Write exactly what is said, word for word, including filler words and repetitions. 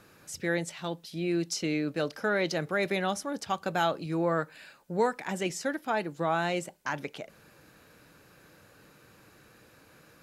experience helped you to build courage and bravery, and also want to talk about your work as a certified RISE advocate.